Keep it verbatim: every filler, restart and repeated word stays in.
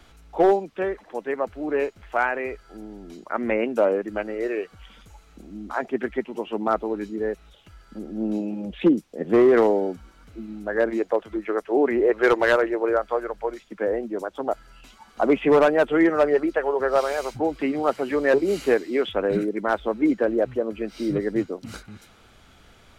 Conte poteva pure fare um, ammenda e rimanere, um, anche perché tutto sommato, voglio dire, um, sì, è vero, magari gli ha tolto dei giocatori, è vero, magari gli volevano togliere un po' di stipendio, ma insomma, avessi guadagnato io nella mia vita quello che ha guadagnato Conte in una stagione all'Inter, io sarei rimasto a vita lì a Piano Gentile, capito?